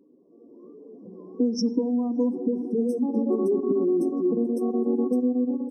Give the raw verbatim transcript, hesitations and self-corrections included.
Vejo com o amor perfeito no meu peito